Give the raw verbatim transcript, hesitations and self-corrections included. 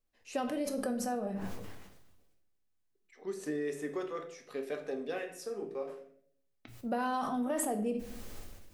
Je suis un peu des trucs comme ça, ouais. Du coup, c'est c'est quoi toi que tu préfères? T'aimes bien être seul ou pas? Bah, en vrai, ça dépend.